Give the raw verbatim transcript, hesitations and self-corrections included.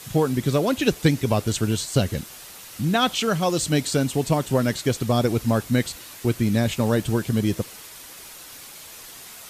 important because I want you to think about this for just a second. Not sure how this makes sense. We'll talk to our next guest about it with Mark Mix with the National Right to Work Committee at the